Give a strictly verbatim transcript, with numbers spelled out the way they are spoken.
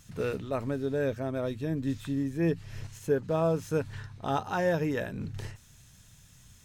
de l'armée de l'air américaine d'utiliser ces bases aériennes.